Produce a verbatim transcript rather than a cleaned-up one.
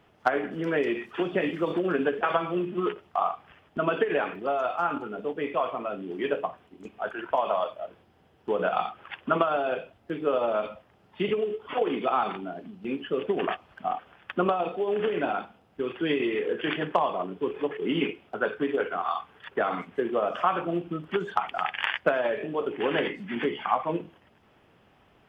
还因为出现一个工人的加班工资啊。那么这两个案子呢都被告上了纽约的法庭啊，这是报道说的啊。那么这个其中后一个案子呢已经撤诉了啊。那么郭文贵呢就对这篇报道呢做出了回应，他在推特上啊讲这个他的公司资产呢在中国的国内已经被查封。